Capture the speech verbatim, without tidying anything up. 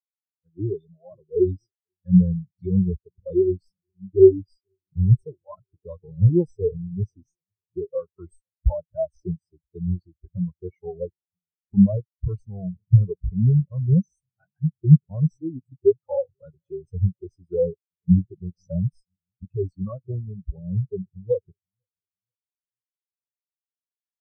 really in a lot of ways. And then dealing with the players' egos. I mean, it's a lot to juggle. And I will say, I mean, this is the, our first podcast since the news has become official. Like, from my personal kind of opinion on this, I think, honestly, it's a good call by the Jays. I think this is a move that makes sense because you're not going in blind. And, and look, if